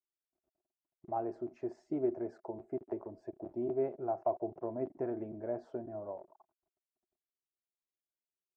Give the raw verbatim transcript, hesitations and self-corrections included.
Ma le successive tre sconfitte consecutive la fa compromettere l'ingresso in Europa.